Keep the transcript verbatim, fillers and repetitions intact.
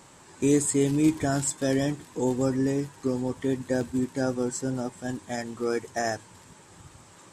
A semi-transparent overlay promoted the beta version of an Android app.